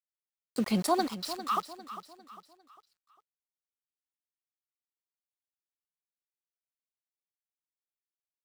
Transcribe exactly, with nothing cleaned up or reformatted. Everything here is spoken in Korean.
좀 괜찮은 박수인가?